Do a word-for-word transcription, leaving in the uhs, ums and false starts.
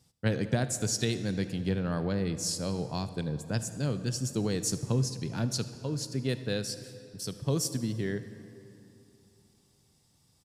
right? Like that's the statement that can get in our way so often is, that's, no, this is the way it's supposed to be. I'm supposed to get this. I'm supposed to be here.